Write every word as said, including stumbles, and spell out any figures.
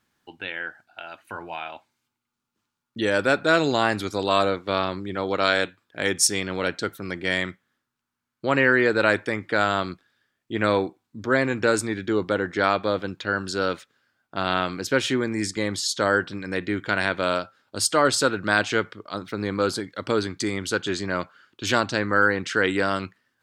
there uh, for a while. Yeah, that, that aligns with a lot of um, you know what I had I had seen and what I took from the game. One area that I think um, you know Brandon does need to do a better job of in terms of, um, especially when these games start and, and they do kind of have a, a star-studded matchup from the opposing, opposing team, such as, you know, DeJounte Murray and Trae Young.